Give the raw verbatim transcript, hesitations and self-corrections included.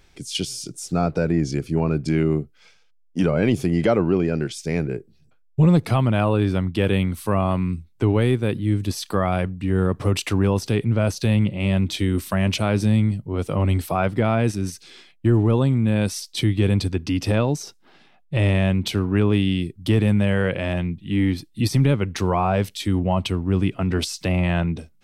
It's just, it's not that easy. If you want to do, you know, anything, you got to really understand it. One of the commonalities I'm getting from the way that you've described your approach to real estate investing and to franchising with owning Five Guys is your willingness to get into the details and to really get in there. And you you seem to have a drive to want to really understand